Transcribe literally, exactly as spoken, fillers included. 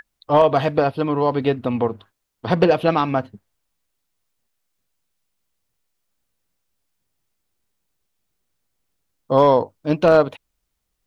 اه، بحب افلام الرعب جدا برضو. بحب الافلام عامه. اه، انت